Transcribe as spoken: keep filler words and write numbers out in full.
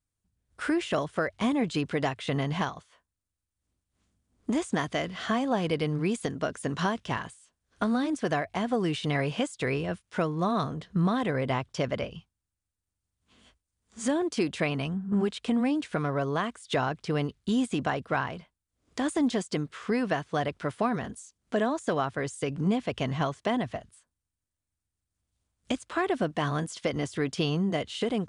crucial for energy production and health. This method, highlighted in recent books and podcasts, aligns with our evolutionary history of prolonged, moderate activity. Zone two training, which can range from a relaxed jog to an easy bike ride, doesn't just improve athletic performance, but also offers significant health benefits. It's part of a balanced fitness routine that should include